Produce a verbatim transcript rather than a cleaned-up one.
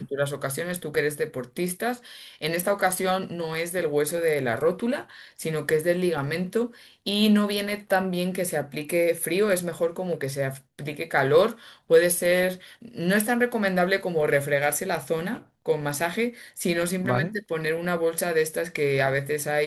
futuras ocasiones, tú que eres deportistas. En esta ocasión no es del hueso de la rótula, sino que es del ligamento y no viene tan bien que se aplique frío, es mejor como que se aplique calor. Puede ser, no es tan recomendable como refregarse la zona con masaje, sino ¿vale? simplemente poner una bolsa de estas que a veces hay